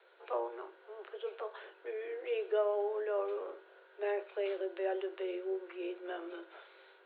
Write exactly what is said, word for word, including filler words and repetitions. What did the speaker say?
Fauna. Resulta liga och lör märkliga rebell be och vid mamma.